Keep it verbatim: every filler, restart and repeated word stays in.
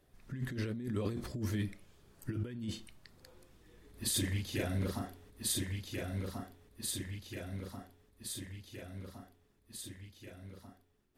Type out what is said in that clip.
plus que jamais le réprouvé, le banni. Et celui qui a un grain, et celui qui a un grain, et celui qui a un grain, et celui qui a un grain, et celui qui a un grain.